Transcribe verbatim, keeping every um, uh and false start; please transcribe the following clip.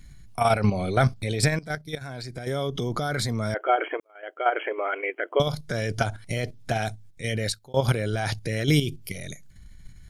armoilla. Eli sen takiahan sitä joutuu karsimaan ja karsimaan ja karsimaan niitä kohteita, että edes kohde lähtee liikkeelle.